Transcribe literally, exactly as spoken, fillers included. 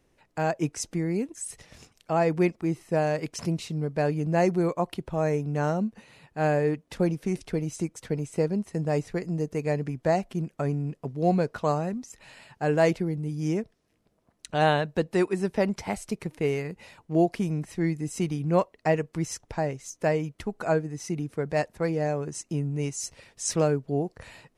uh, experience. I went with uh, Extinction Rebellion. They were occupying Naarm uh, twenty-fifth, twenty-sixth, twenty-seventh, and they threatened that they're going to be back in, in warmer climes uh, later in the year. Uh, but it was a fantastic affair walking through the city, not at a brisk pace. They took over the city for about three hours in this slow walk.